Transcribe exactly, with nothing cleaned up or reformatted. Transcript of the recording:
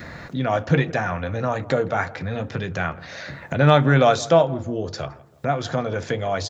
you know, I put it down and then I go back and then I put it down. And then I realized start with water. That was kind of the thing I